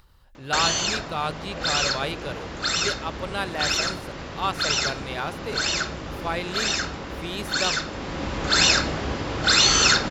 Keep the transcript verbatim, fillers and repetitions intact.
लाजमी कागजी कारवाई करो ते अपना लैसंस हासल करने आस्तै फाइलिंग फीस दा